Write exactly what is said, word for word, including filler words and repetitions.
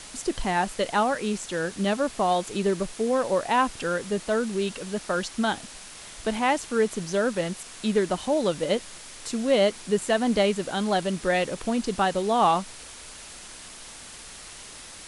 comes to pass that our Easter never falls either before or after the third week of the first month, but has for its observance either the whole of it, to wit, the seven days of unleavened bread appointed by the law,